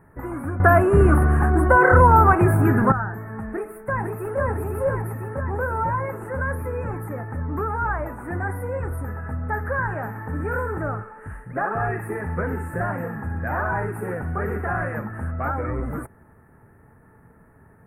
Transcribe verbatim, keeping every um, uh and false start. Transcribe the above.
Затаив, здоровались едва. Представьте, люди, бывает же на свете, бывает же на свете такая ерунда. Давайте помечтаем, давайте полетаем по кругу.